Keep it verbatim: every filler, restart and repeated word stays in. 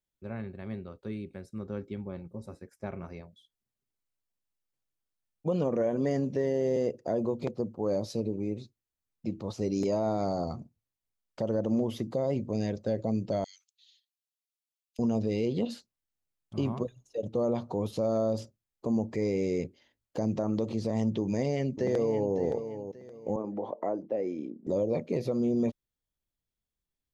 entrar en el entrenamiento. Estoy pensando todo el tiempo en cosas externas, digamos. Bueno, realmente algo que te pueda servir, tipo, sería cargar música y ponerte a cantar una de ellas y Ajá. pues hacer todas las cosas como que cantando quizás en tu mente o, o en voz alta y la verdad que eso a mí me